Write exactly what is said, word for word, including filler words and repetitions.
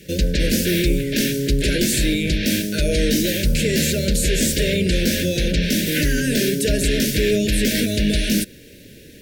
Can't see our luck is unsustainable. How does it feel to come on?